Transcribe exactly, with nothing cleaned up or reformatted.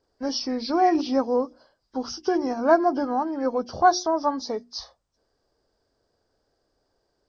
Monsieur Joël Giraud, pour soutenir l'amendement numéro trois cent vingt-sept.